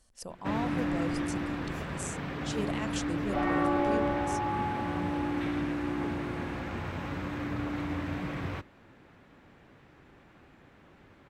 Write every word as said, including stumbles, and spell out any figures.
So all her boasts had come to this. She had actually whipped one of her pupils.